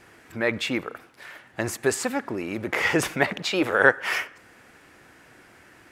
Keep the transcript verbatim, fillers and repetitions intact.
Meg Cheever. And specifically because Meg Cheever